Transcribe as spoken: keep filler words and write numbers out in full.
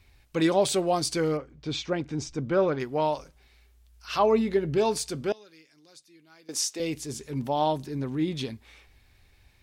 but he also wants to, to strengthen stability. Well, how are you going to build stability unless the United States is involved in the region?